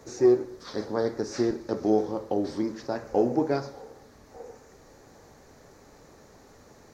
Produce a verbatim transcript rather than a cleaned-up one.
Ser, é que vai aquecer a borra ou o vinho que está, ou o bagaço.